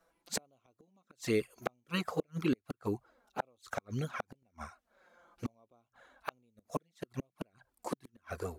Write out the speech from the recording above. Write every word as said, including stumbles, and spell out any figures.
जानो हागौ माखासे बांद्राय खौरां बिलाइफोरखौ आर'ज खालामनो हागोन नामा? नङाबा आंनि नखरनि सोद्रोमाफोरा खुद्रिनो हागौ।